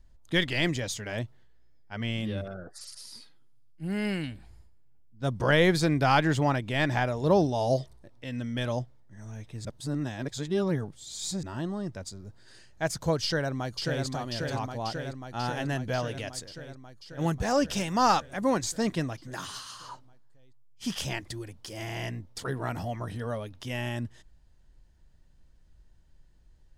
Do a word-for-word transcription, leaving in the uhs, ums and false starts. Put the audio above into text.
Good games yesterday. I mean, yes. Mm, the Braves and Dodgers one again had a little lull in the middle. You're like, is ups and that? Because you're nine length. That's a that's a quote straight out of Michael Chase. Taught me how to talk a lot. Uh, and then Belly gets it. And when Belly came up, everyone's thinking like, nah, he can't do it again. Three run homer hero again.